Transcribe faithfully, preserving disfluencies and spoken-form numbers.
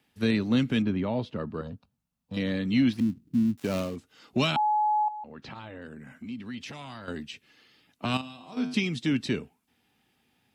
they limp into the All-Star break and use the of, well, we're tired, need to recharge. Uh, other teams do too.